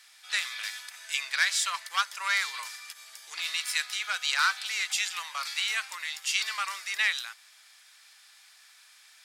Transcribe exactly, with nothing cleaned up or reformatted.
Settembre. Ingresso a quattro euro. Un'iniziativa di Acli e Cis Lombardia con il Cinema Rondinella.